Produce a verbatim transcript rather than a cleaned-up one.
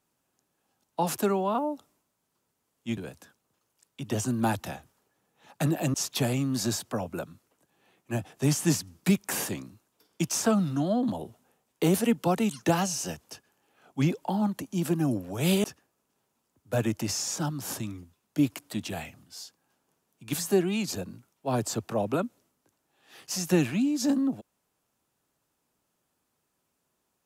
After a while, you do it. It doesn't matter. And, and it's James's problem. You know, there's this big thing. It's so normal. Everybody does it. We aren't even aware, but it is something big to James. He gives the reason why it's a problem. He says the reason